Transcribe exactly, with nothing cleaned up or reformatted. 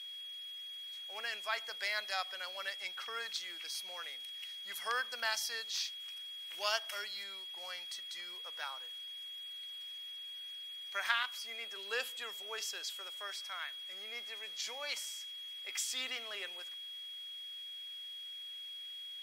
I want to invite the band up, and I want to encourage you this morning. You've heard the message. What are you going to do about it? Perhaps you need to lift your voices for the first time, and you need to rejoice exceedingly and with